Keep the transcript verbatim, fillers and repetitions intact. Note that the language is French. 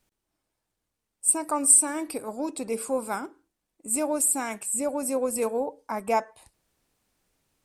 cinquante-cinq route des Fauvins, zéro cinq, zéro zéro zéro à Gap